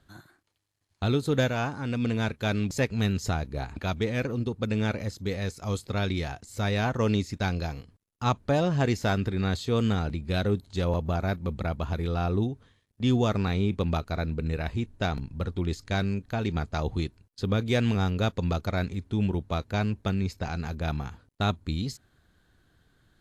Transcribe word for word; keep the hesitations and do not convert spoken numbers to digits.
Halo saudara, Anda mendengarkan segmen Saga K B R untuk pendengar S B S Australia. Saya Roni Sitanggang. Apel Hari Santri Nasional di Garut, Jawa Barat beberapa hari lalu diwarnai pembakaran bendera hitam bertuliskan kalimat tauhid. Sebagian menganggap pembakaran itu merupakan penistaan agama. Tapi